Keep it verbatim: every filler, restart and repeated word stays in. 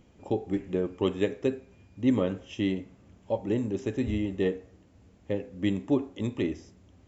cope with the projected demand she outlined the strategy that had been put in place